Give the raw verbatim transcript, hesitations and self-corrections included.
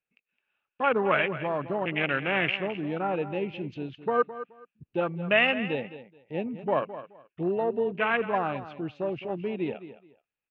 By the way, while going international, the United Nations is, quote, demanding, end quote, global guidelines for social media.